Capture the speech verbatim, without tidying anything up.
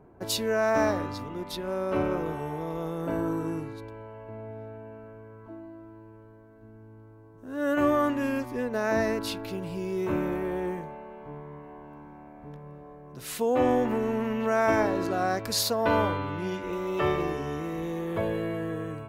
Got your eyes full of trust, and I wonder if tonight you can hear the full moon rise like a song in the air.